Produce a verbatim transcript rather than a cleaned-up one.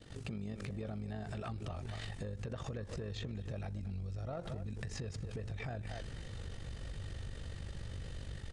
كميات كبيرة من الأمطار. تدخلات شملت العديد من الوزارات، وبالأساس بطبيعة الحال